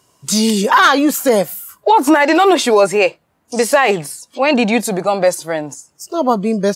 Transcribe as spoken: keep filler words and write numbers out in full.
D, ah, you safe. What? I did not know she was here. Besides, when did you two become best friends? It's not about being best